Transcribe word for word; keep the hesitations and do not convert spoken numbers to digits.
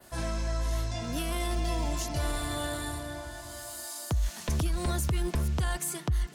Не нужна. Откинула спинку в такси,